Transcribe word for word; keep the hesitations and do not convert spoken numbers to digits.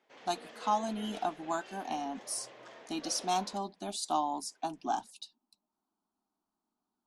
Like a colony of worker ants, they dismantled their stalls and left.